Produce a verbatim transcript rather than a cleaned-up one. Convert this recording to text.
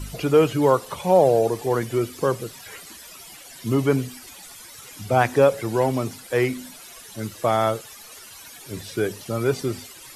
to those who are called according to His purpose. Moving back up to Romans eight and five and six. Now this is